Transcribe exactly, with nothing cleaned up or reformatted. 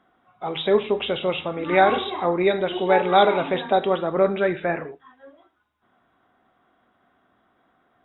Els seus successors familiars haurien descobert l'art de fer estàtues de bronze i ferro.